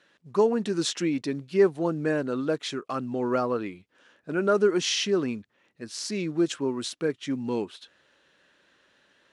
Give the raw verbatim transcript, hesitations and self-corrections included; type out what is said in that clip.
Go into the street and give one man a lecture on morality, and another a shilling, and see which will respect you most.